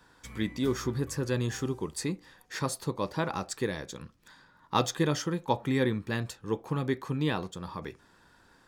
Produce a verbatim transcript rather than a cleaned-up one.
প্রীতি ও শুভেচ্ছা জানিয়ে শুরু করছি স্বাস্থ্য কথার আজকের আয়োজন। আজকের আসরে ককলিয়ার ইমপ্ল্যান্ট রক্ষণাবেক্ষণ নিয়ে আলোচনা হবে।